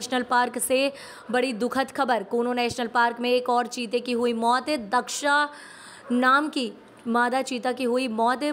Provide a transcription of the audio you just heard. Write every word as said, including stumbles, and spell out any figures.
National park से बड़ी दुखद खबर। कूनो नेशनल पार्क में एक और चीते की हुई मौत। दक्षा नाम की मादा चीता की हुई मौत।